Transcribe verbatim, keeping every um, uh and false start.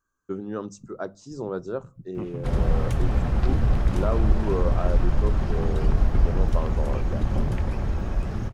devenue un petit peu acquise, on va dire. Et, euh, et du coup, là où euh, à l'époque, euh, vraiment, enfin, genre, il y a